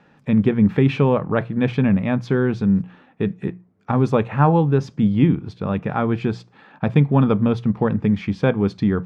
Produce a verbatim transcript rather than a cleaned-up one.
and giving facial recognition and answers. And it, it, I was like, how will this be used? Like, I was just, I think one of the most important things she said was, to your